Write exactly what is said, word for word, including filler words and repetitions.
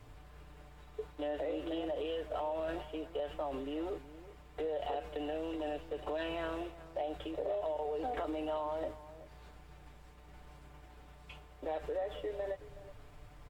Nurse Regina is on. She's just on mute. Good afternoon, Minister Graham. Thank you for always coming on. God bless you, Minister.